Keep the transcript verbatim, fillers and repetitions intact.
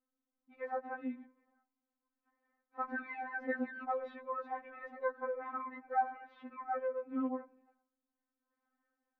이사탄이 사탄이 세상을 막으시고 자기의 생각대로 행하고 있다는 신호가 되는 여러분,